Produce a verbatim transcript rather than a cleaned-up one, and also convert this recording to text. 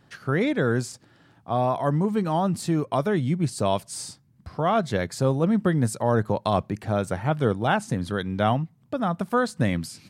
creators uh, are moving on to other Ubisoft's projects. So let me bring this article up because I have their last names written down, but not the first names.